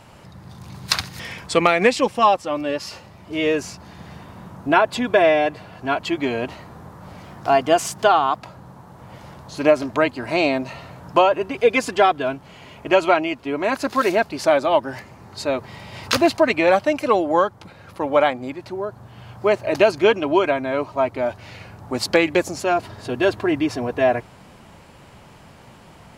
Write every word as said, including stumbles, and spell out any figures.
So my initial thoughts on this is not too bad, not too good. Uh, it does stop so it doesn't break your hand, but it, it gets the job done. It does what I need to do. I mean, that's a pretty hefty size auger, so it is pretty good. I think it'll work for what I need it to work with. It does good in the wood, I know, like uh, with spade bits and stuff, so it does pretty decent with that.